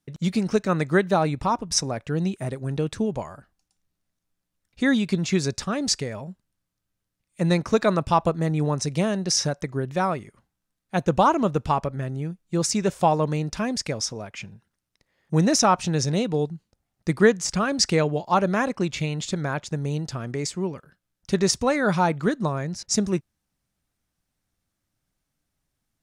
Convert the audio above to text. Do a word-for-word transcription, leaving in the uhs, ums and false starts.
You can click on the grid value pop-up selector in the Edit window toolbar. Here you can choose a timescale, and then click on the pop-up menu once again to set the grid value. At the bottom of the pop-up menu, you'll see the Follow Main Timescale selection. When this option is enabled, the grid's timescale will automatically change to match the main time-based ruler. To display or hide grid lines, simply